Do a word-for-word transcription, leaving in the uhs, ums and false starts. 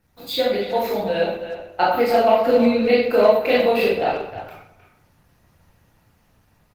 sortir des profondeurs, après avoir connu Melkor, quel rejetable.